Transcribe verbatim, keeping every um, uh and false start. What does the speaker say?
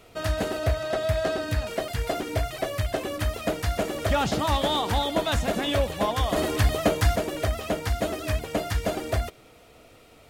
Yaşlı ağa, hamı və sətən yox bala.